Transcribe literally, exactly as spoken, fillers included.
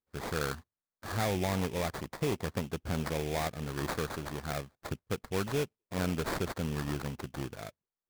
for sure. How long it will actually take, I think, depends a lot on the resources you have to put towards it and the system you're using to do that.